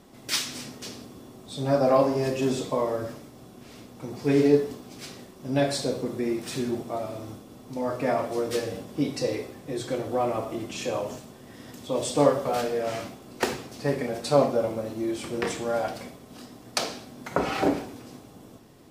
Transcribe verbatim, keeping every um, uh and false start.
So now that all the edges are completed, the next step would be to um, mark out where the heat tape is going to run up each shelf. So I'll start by uh, taking a tub that I'm going to use for this rack.